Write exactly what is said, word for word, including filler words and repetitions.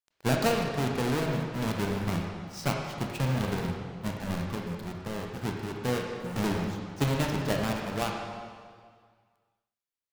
แล้วก็คุยกันเรื่องโมเดลใหม่ subscription model ในอนาคตของ Twitter ก็คือ Twitter Blue ซึ่งน่าสนใจมากเพราะว่า